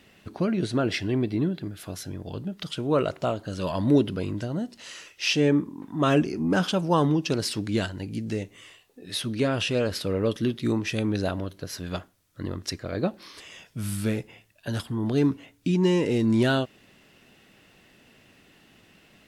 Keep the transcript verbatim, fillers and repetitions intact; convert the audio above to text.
בכל יוזמה לשינוי מדיניות הם מפרסמים רודמפ. תחשבו על אתר כזה או עמוד באינטרנט, שמעכשיו הוא העמוד של הסוגיה, נגיד סוגיה של סוללות ליתיום שהן מזהמות את הסביבה. אני ממציא כרגע. ואנחנו אומרים, הנה נייר